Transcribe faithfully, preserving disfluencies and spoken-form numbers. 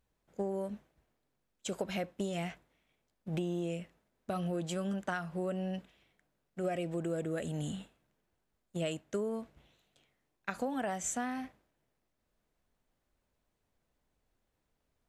aku cukup happy ya di penghujung tahun dua ribu dua puluh dua ini. Yaitu aku ngerasa